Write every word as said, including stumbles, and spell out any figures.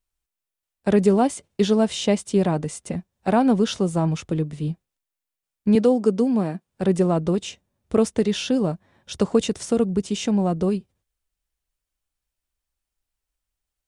Родилась и жила в счастье и радости, рано вышла замуж по любви. Недолго думая, родила дочь, просто решила, что хочет в сорок быть еще молодой.